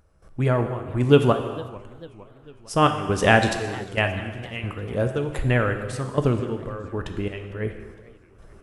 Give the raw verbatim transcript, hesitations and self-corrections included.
We are one. We live like one. Sonia was agitated again, even angry, as though a canary or some other little bird were to be angry.